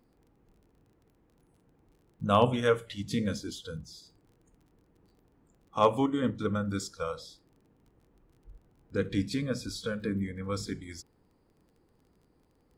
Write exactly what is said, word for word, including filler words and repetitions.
Now we have teaching assistants. How would you implement this class? The teaching assistant in universities